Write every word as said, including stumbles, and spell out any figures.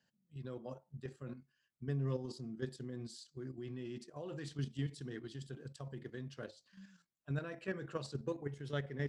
you know, what different minerals and vitamins we, we need. All of this was new to me. It was just a, a topic of interest. And then I came across a book which was like an